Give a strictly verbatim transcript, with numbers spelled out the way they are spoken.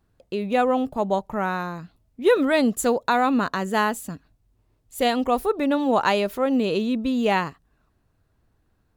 ewia nkɔbɔ koraa. Wim rentew ara ma adze asa. Sɛ nkurɔfo binom wɔ ayeforo na eyi bi yɛ a,